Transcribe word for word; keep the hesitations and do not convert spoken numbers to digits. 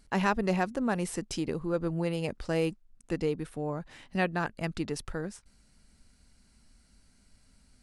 I happened to have the money, said Tito, who had been winning at play the day before and had not emptied his purse.